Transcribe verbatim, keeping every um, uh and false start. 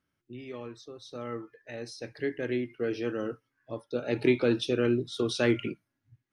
He also served as secretary-treasurer of the Agricultural Society.